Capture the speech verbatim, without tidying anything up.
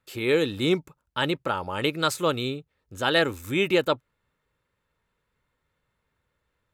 खेळ लींप आनी प्रामाणीक नासलो न्ही, जाल्यार वीट येता.